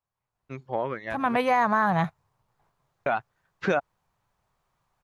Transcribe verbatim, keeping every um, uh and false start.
อืมผมว่าเหมือนกันถ้ามันไม่แย่มากนะเผื่อเผื่อ